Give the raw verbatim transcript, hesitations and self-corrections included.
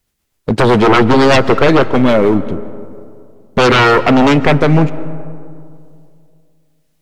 Entonces yo los vine a tocar ya como de adulto. Pero a mí me encanta mucho